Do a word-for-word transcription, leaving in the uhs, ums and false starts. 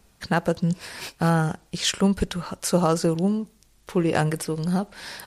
knapperten, äh, ich schlumpe zu Hause rum, Pulli angezogen habe